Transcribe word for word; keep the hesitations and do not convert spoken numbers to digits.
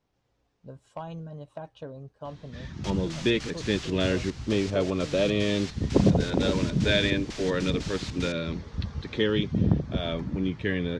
The fine manufacturing company. On those big extension ladders, you maybe have one at that end, and then another one at that end for another person to, to carry. Uh, when you're carrying the